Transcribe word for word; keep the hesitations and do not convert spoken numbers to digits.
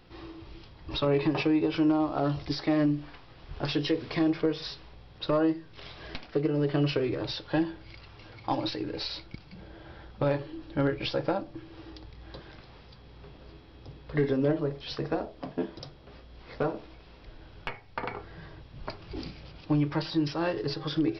Sorry, I can't show you guys right now. Uh, this can, I should check the can first. Sorry. If I get another can, I'll show you guys. Okay. I want to save this. Okay. Remember, just like that. Put it in there, like just like that. Okay. Like that. When you press it inside, it's supposed to make